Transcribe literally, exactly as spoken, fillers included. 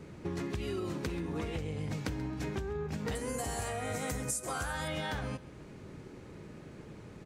you'll be with, and that's why I'm